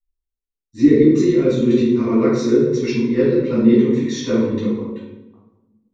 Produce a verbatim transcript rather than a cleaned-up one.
Sie ergibt sich also durch die Parallaxe zwischen Erde, Planet und Fixstern-Hintergrund.